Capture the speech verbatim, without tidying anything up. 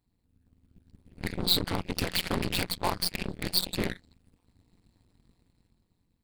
You can also copy text from the text box and paste it here.